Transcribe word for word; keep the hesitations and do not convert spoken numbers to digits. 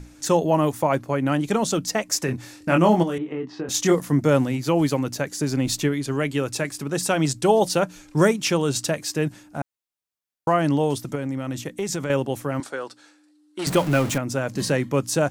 Talk one oh five point nine. You can also text in. Now, normally it's uh, Stuart from Burnley. He's always on the text, isn't he, Stuart? He's a regular texter. But this time his daughter, Rachel, has texted in. Uh, Brian Laws, the Burnley manager, is available for Anfield. He's got no chance, I have to say. But uh,